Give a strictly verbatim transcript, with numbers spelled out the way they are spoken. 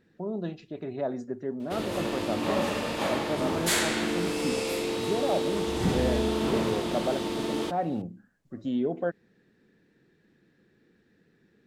quando a gente quer que ele realize determinado comportamento, a gente vai dar uma resposta positiva. Geralmente, é, é, trabalha com carinho, porque eu